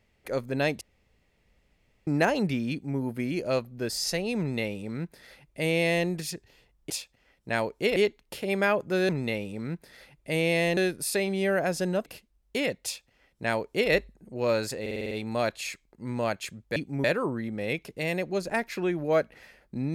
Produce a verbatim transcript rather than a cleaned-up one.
of the nineteen ninety movie of the same name, and it, now it came out the name, and the same year as another It. Now it was a much, much better remake, and it was actually what